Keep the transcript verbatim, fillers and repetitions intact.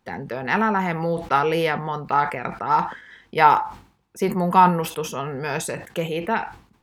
täytäntöön. Älä lähde muuttaa liian montaa kertaa. Ja sitten mun kannustus on myös, että kehitä